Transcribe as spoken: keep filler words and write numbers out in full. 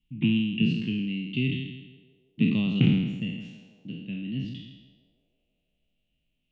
be discriminated because of sex. The feminist